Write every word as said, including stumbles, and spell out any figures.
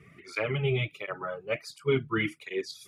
examining a camera next to a briefcase